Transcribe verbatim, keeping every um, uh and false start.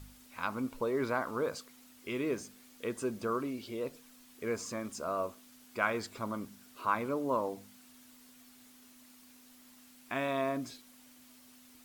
having players at risk. It is. It's a dirty hit in a sense of guys coming high to low. And